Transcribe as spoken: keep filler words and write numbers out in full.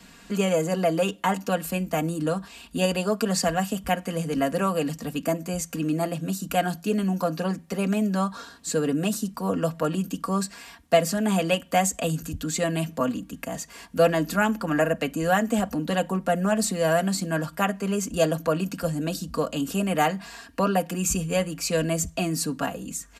El día de ayer la ley Alto al Fentanilo y agregó que los salvajes cárteles de la droga y los traficantes criminales mexicanos tienen un control tremendo sobre México, los políticos, personas electas e instituciones políticas. Donald Trump, como lo ha repetido antes, apuntó la culpa no a los ciudadanos sino a los cárteles y a los políticos de México en general por la crisis de adicciones en su país.